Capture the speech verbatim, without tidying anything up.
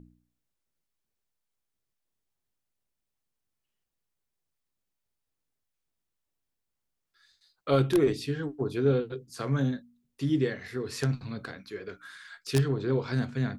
呃，对，其实我觉得咱们第一点是有相同的感觉的。其实我觉得我还想分享